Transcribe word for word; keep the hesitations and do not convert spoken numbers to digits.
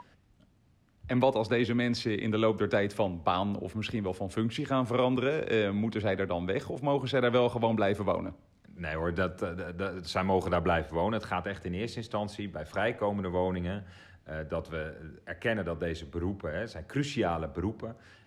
En wat als deze mensen in de loop der tijd van baan of misschien wel van functie gaan veranderen? Uh, moeten zij er dan weg of mogen zij daar wel gewoon blijven wonen? Nee hoor, dat, dat, dat, zij mogen daar blijven wonen. Het gaat echt in eerste instantie bij vrijkomende woningen... Uh, dat we erkennen dat deze beroepen, hè, zijn cruciale beroepen...